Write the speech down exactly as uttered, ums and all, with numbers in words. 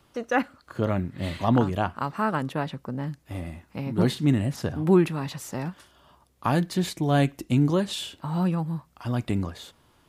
진짜요? 그런 예, 과목이라. 아, 아, 화학 안 좋아하셨구나. 예, 예, 열심히는 했어요. 뭘 좋아하셨어요? I just liked English. 아, 영어. I liked English.